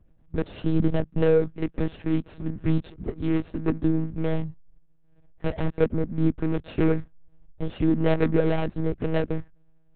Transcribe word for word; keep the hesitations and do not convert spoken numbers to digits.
but she did not know that her shrieks would reach the ears of the doomed man. Her effort would be premature, and she would never be allowed to make another.